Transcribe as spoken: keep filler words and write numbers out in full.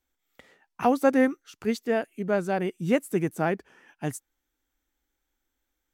Außerdem spricht er über seine jetzige Zeit als